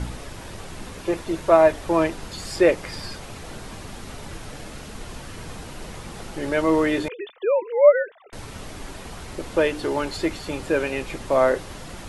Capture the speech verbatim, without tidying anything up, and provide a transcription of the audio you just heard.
fifty-five point six. Remember, we're using the plates are one sixteenth of an inch apart.